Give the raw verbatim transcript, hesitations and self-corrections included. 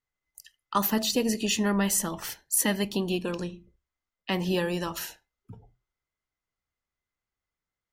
"I'll fetch the executioner myself," said the king eagerly, and he hurried off.